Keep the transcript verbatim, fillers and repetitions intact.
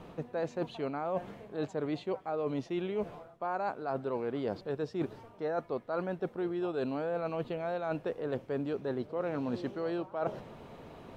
está excepcionado el servicio a domicilio para las droguerías, es decir, queda totalmente prohibido de nueve de la noche en adelante el expendio de licor en el municipio de Valledupar.